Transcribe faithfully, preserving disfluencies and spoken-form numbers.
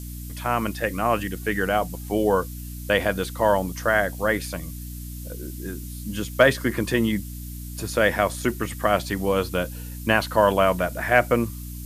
time and technology to figure it out before they had this car on the track racing. It's just basically continued to say how super surprised he was that NASCAR allowed that to happen.